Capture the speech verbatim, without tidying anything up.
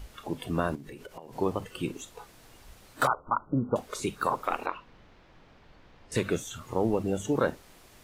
Jotkut mäntit alkoivat kiusata. Kasva isoksi, kakara! Sekös rouvani ja sure?